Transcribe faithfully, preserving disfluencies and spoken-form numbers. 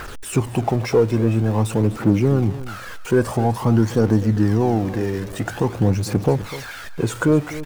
Surtout quand tu as été les générations les plus jeunes, tu es trop en train de faire des vidéos ou des TikTok, moi je sais pas. Est-ce que